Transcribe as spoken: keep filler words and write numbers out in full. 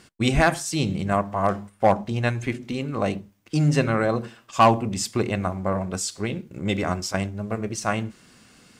We have seen in our part fourteen and fifteen, like in general, how to display a number on the screen, maybe unsigned number, maybe signed.